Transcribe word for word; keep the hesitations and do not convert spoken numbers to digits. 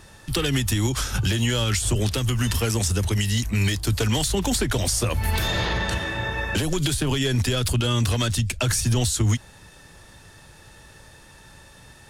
Dans la météo, les nuages seront un peu plus présents cet après-midi, mais totalement sans conséquences. Les routes de Sévrienne, théâtre d'un dramatique accident ce week-end.